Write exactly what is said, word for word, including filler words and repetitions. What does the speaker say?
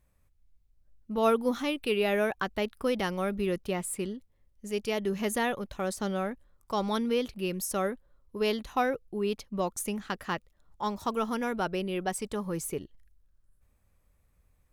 বৰগোহাঁইৰ কেৰিয়াৰৰ আটাইতকৈ ডাঙৰ বিৰতি আছিল যেতিয়া দুহেজাৰ ওঠৰ চনৰ কমনৱেলথ গেমছৰ ৱেলথৰ উইথ বক্সিং শাখাত অংশগ্ৰহণৰ বাবে নিৰ্বাচিত হৈছিল।